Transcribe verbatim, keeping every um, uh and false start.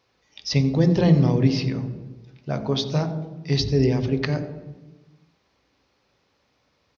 Se encuentra en Mauricio, la costa este de África